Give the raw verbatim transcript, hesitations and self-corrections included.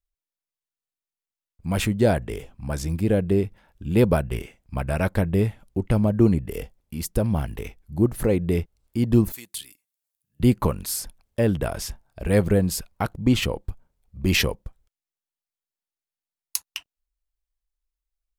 Mashujaa Day, Mazingira Day, Labor Day, Madaraka Day, Utamaduni Day, Easter Monday, Good Friday, Idul Fitri, Deacons, Elders, Reverends, Archbishop, Bishop.